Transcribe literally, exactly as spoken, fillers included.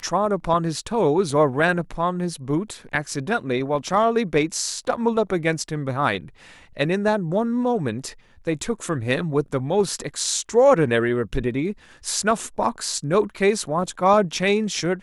trod upon his toes or ran upon his boot accidentally while Charley Bates stumbled up against him behind, and in that one moment they took from him with the most extraordinary rapidity snuff-box, note-case, watch-guard, chain, shirt,